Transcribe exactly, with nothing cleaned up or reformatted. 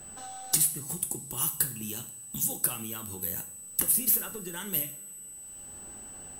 जिसने खुद को पाक कर लिया वो कामयाब हो गया। तफसीर सिरातुल जिनान में है